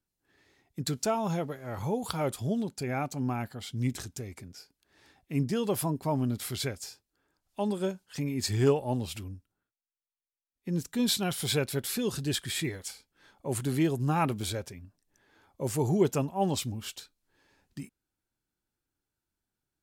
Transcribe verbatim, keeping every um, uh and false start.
In totaal hebben er hooguit honderd theatermakers niet getekend. Een deel daarvan kwam in het verzet. Anderen gingen iets heel anders doen. In het kunstenaarsverzet werd veel gediscussieerd over de wereld na de bezetting, over hoe het dan anders moest. Die